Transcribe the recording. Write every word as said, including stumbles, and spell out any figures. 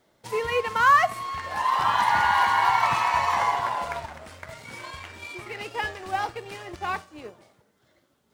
Sili Damas. She's going to come and welcome you and talk to you.